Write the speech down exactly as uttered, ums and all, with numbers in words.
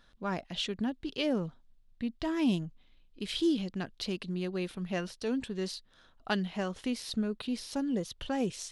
Why, I should not be ill, be dying, if he had not taken me away from Hellstone to this unhealthy, smoky, sunless place.